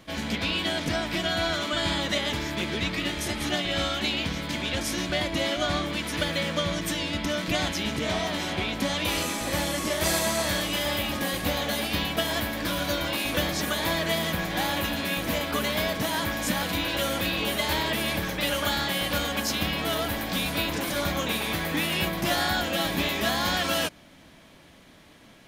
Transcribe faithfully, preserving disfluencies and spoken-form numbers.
君のところまで巡り来る季節のように君の全てをいつまでもずっと感じていたい。あなたがいたから今この居場所まで歩いてこれた。先の見えない目の前の道を君と共に行っただけ。